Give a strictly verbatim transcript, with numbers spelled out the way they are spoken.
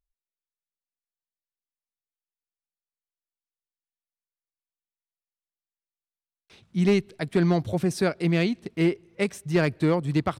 Il est actuellement professeur émérite et ex-directeur du département